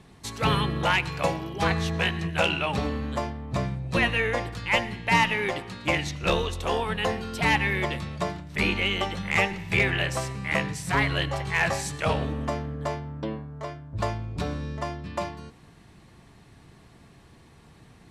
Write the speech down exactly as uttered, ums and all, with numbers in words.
Strong like a watchman alone, weathered and battered, his clothes torn and tattered, faded and fearless and silent as stone.